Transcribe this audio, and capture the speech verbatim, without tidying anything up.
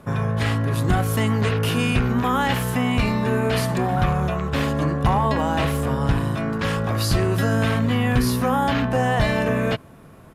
There's nothing to keep my fingers warm, and all I find are souvenirs from bed.